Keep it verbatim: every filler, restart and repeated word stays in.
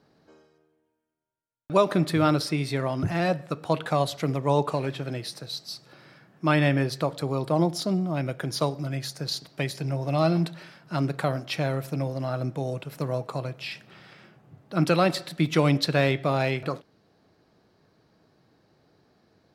Welcome to Anaesthesia on Air, the podcast from the Royal College of Anaesthetists. My name is Doctor Will Donaldson. I'm a consultant anaesthetist based in Northern Ireland and the current chair of the Northern Ireland Board of the Royal College. I'm delighted to be joined today by Doctor